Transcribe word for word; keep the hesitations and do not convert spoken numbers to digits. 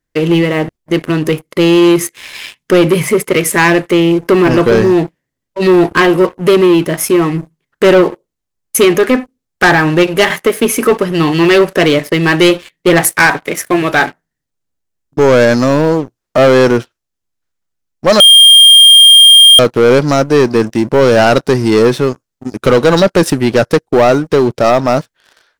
puedes liberar de pronto estrés, puedes desestresarte, tomarlo okay. como, como algo de meditación. Pero siento que para un desgaste físico, pues no, no me gustaría. Soy más de, de las artes como tal. Bueno, a ver. Bueno, tú eres más de, del tipo de artes y eso. Creo que no me especificaste cuál te gustaba más.